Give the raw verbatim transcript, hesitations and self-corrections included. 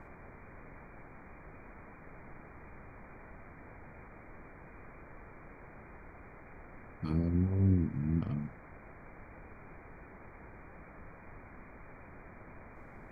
อืมอืม